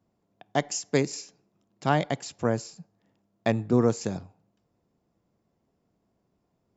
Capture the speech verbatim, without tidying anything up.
Acexspade Thai Express and Duracell